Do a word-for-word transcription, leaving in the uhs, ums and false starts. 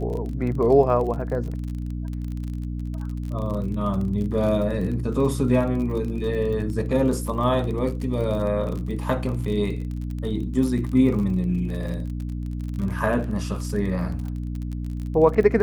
وبيبيعوها وهكذا. اه نعم، يبقى انت تقصد يعني انه ال- الذكاء الاصطناعي دلوقتي بقى بيتحكم في أي جزء كبير من ال من حياتنا الشخصية يعني. هو كده كده